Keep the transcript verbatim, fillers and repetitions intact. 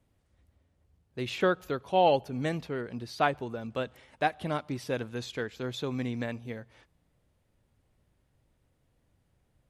They shirk their call to mentor and disciple them, but that cannot be said of this church. There are so many men here